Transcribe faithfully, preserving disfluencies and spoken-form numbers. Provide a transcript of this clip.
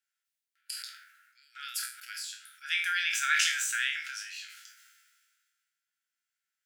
That's a good question. I think they're in exactly the same position.